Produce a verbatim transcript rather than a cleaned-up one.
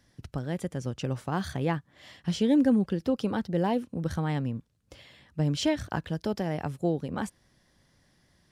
התפרצת הזאת של הופעה חיה. השירים גם הוקלטו כמעט בלייב ובכמה ימים. בהמשך, ההקלטות האלה עברו רימאסטר